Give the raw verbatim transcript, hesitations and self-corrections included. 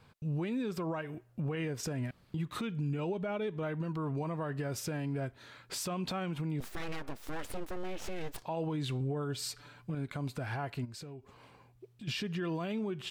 when is the right way of saying it? You could know about it, but I remember one of our guests saying that sometimes when you find out the first information, it's always worse when it comes to hacking. So should your language